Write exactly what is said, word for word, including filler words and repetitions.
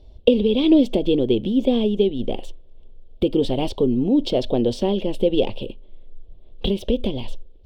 El verano está lleno de vida y de vidas. Te cruzarás con muchas cuando salgas de viaje. Respétalas.